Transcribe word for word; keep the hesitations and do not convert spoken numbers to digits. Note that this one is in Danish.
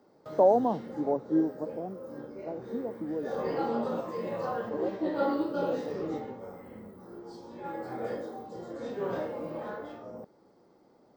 stormer i vores liv, hvordan reagerer du eller hvordan